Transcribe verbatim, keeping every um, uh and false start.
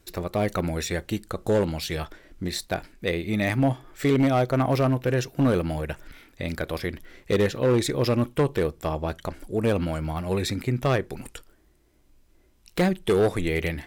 ovat aikamoisia kikkakolmosia, mistä ei Inehmo filmiaikana osannut edes unelmoida, enkä tosin edes olisi osannut toteuttaa, vaikka unelmoimaan olisinkin taipunut. Käyttöohjeiden